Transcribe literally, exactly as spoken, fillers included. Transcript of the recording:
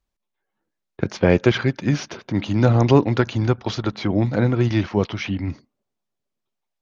Der zweite Schritt ist, dem Kinderhandel und der Kinderprostitution einen Riegel vorzuschieben.